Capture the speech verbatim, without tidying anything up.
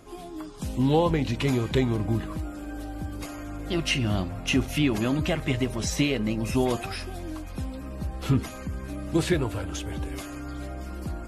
Um homem de quem eu tenho orgulho. Eu te amo, tio Phil. Eu não quero perder você, nem os outros. Você não vai nos perder.